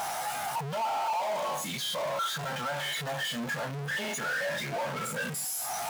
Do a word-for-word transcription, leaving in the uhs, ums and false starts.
Not all of these folks have a direct connection to any particular anti-war movements.